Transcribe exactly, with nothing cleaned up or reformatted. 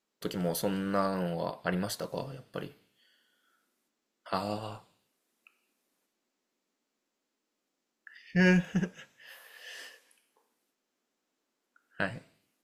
時もそんなんはありましたか、やっぱり。ああ。はい。